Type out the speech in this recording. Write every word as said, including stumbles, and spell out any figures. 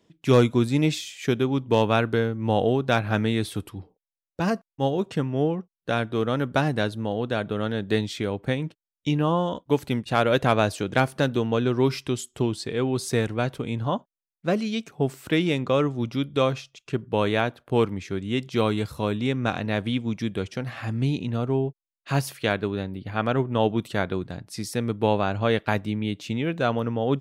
جایگزینش شده بود باور به مائو در همه سطوح. بعد مائو که مرد، در دوران بعد از مائو در دوران دن شیائوپینگ اینا گفتیم شرایط عوض شد، رفتن دنبال رشد و توسعه و ثروت و اینها، ولی یک حفره انگار وجود داشت که باید پر میشد، یه جای خالی معنوی وجود داشت، چون همه اینا رو حذف کرده بودن دیگه، همه رو نابود کرده بودن. سیستم باورهای قدیمی چینی رو در زمان مائو